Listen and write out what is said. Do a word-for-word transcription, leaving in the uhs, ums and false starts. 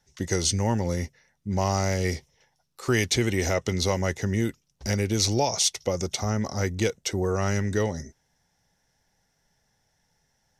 because normally my creativity happens on my commute and it is lost by the time I get to where I am going.